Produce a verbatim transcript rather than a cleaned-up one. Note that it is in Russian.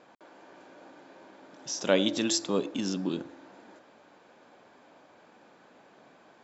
строительство избы